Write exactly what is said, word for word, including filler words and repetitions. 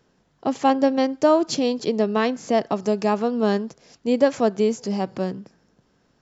a fundamental change in the mindset of the government needed for this to happen